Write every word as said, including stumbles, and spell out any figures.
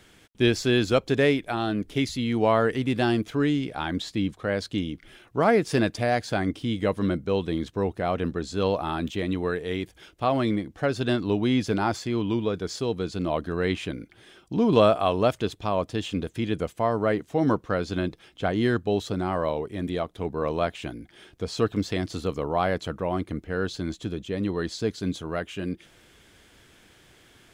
This is Up to Date on K C U R eighty-nine point three. I'm Steve Kraske. Riots and attacks on key government buildings broke out in Brazil on January eighth following President Luiz Inácio Lula da Silva's inauguration. Lula, a leftist politician, defeated the far-right former president Jair Bolsonaro in the October election. The circumstances of the riots are drawing comparisons to the January sixth insurrection